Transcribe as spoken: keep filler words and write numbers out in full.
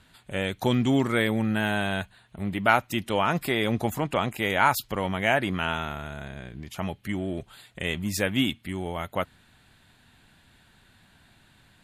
eh, condurre un, uh, un dibattito, anche un confronto anche aspro magari, ma eh, diciamo più eh, vis-à-vis, più a quattro